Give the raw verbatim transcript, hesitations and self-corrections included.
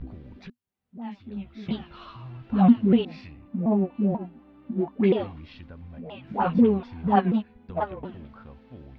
骨折，是他的故事，历史的每一分每一节都有不可复